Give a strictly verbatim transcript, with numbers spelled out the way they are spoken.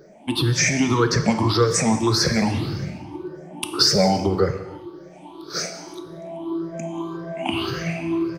И теперь сферу давайте погружаться в атмосферу. Слава Богу.